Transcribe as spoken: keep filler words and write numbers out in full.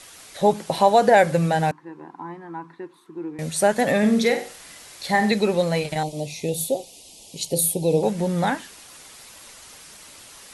Top hava derdim ben akrebe. Aynen akrep su grubuymuş. Zaten önce kendi grubunla iyi anlaşıyorsun. İşte su grubu bunlar.